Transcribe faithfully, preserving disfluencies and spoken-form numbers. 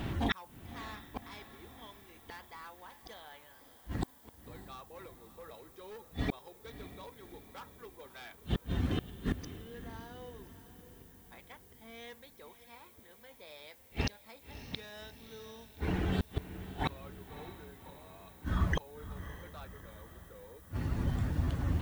Học ha, ai biểu hôn người ta đau quá trời à. Người ta mới là người có lỗi trước, mà hôn cái chân đấu như quần rắc luôn rồi nè. Chưa đâu, phải rách thêm mấy chỗ khác nữa mới đẹp, cho thấy hết trơn luôn. Ờ, tôi cố đi mà. Thôi hôn cái tay cho nào cũng được.